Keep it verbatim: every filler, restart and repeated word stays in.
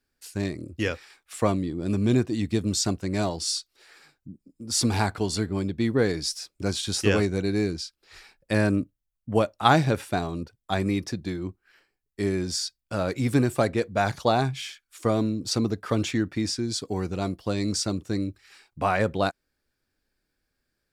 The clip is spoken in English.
thing yeah. from you. And the minute that you give them something else, some hackles are going to be raised. That's just the yeah. way that it is. And what I have found I need to do is, uh, even if I get backlash from some of the crunchier pieces, or that I'm playing something by a black